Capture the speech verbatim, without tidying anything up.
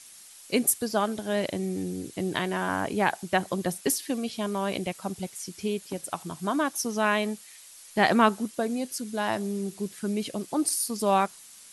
insbesondere in, in einer, ja, das, und das ist für mich ja neu, in der Komplexität jetzt auch noch Mama zu sein, da immer gut bei mir zu bleiben, gut für mich und uns zu sorgen.